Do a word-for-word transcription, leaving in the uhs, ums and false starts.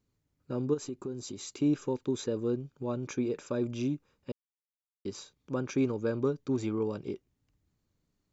Number sequence IS T four two seven one three eight five G and IS one three November two Zero one eight